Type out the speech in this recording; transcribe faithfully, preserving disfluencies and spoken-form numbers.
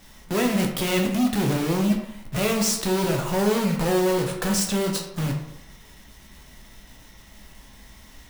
When they came into the room, there stood a whole bowl of custard on it.